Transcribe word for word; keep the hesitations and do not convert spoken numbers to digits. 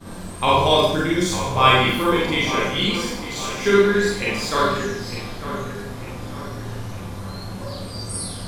Alcohols produced by the fermentation of yeast, sugars, and starches.